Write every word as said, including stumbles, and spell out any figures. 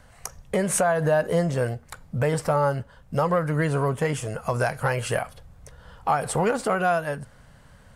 inside that engine based on number of degrees of rotation of that crankshaft. All right, so we're going to start out at